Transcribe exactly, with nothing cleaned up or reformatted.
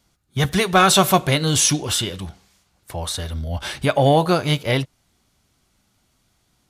Jeg blev bare så forbandet sur, ser du, fortsatte mor. Jeg orker ikke alt.